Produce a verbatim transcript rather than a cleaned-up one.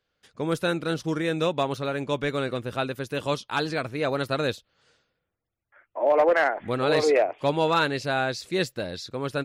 ¿Cómo están transcurriendo? Vamos a hablar en COPE con el concejal de festejos, Alex García. Buenas tardes. Hola, buenas. Bueno, Alex, días. ¿Cómo van esas fiestas? ¿Cómo están